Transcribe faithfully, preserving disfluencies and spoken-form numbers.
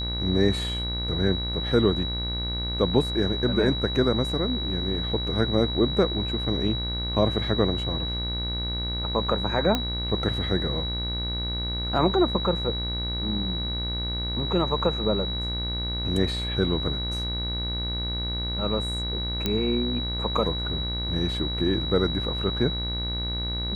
ماشي تمام، طب حلوة دي. طب بص يعني ابدأ تمام. انت كده مثلا، يعني حط الحاجة معاك وابدأ ونشوف انا ايه، هعرف الحاجة ولا مش هعرف. افكر في حاجة. فكر في حاجة اه. انا ممكن افكر في مم، ممكن افكر في بلد. ماشي حلو بلد. خلاص اوكي فكرت. فكر. ماشي اوكي، البلد دي في افريقيا؟